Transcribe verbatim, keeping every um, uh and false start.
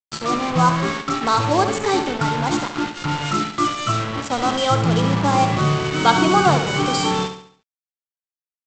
少年は魔法使いとなりました。その身を取り迎え化け物へと落とし